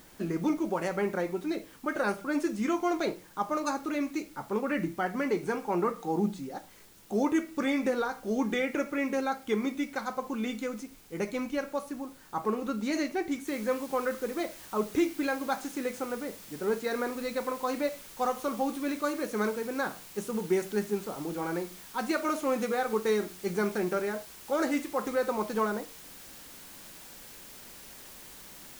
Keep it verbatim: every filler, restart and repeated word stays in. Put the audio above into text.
level को बढ़ाया try कर बट ट्रांसपेरेंसी जीरो कौन पे आपण हाथ में एमती आप गोटे डिपार्टमेंट एग्जाम कंडक्ट करूची यार कोठी प्रिंट है को डेट रे प्रिंट है केमिति कहा पाखु लीक होउची एटा केमती यार पॉसिबल आपन को तो दिया जाय ना ठीक से एग्जाम को कंडक्ट करिवे आ ठीक पिला को बाछि सिलेक्शन नेबे जेतले चेयरमैन को जे आपन कहिबे करप्शन होउची बेली कहिबे से मान कहिबे ना ए सब बेसलेस जिंस हमहु जणा नै आज आपन सुनि देबे यार गोटे एग्जाम सेंटर यार कोन हेची पर्टिकुलर तो मते जणा नै